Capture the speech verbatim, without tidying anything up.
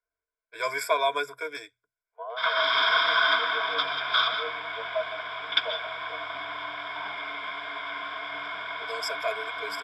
Eu já ouvi falar, mas nunca vi. Vou dar uma sacada depois.